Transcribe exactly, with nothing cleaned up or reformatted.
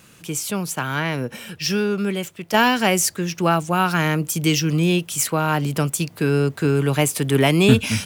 Question ça, hein. Je me lève plus tard, est-ce que je dois avoir un petit déjeuner qui soit à l'identique que, que le reste de l'année ?